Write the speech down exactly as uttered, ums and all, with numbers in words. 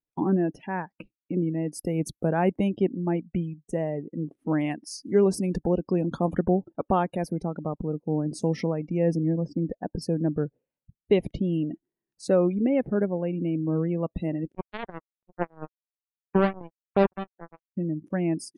on attack in the United States, but I think it might be dead in France. You're listening to Politically Uncomfortable, a podcast where we talk about political and social ideas, and you're listening to episode number fifteen. So you may have heard of a lady named Marie Le Pen. And in France,